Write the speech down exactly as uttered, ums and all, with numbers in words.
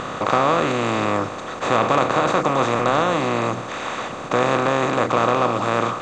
tocaba y se va para la casa como si nada, y entonces le, le aclara a la mujer